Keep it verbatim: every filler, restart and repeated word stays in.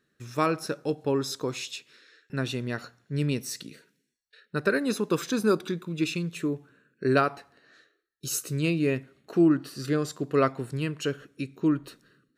w walce o polskość na ziemiach niemieckich. Na terenie Złotowszczyzny od kilkudziesięciu lat istnieje kult Związku Polaków w Niemczech i kult